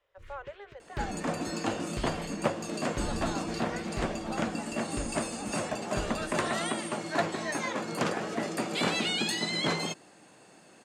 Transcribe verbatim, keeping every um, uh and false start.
Fördelen med det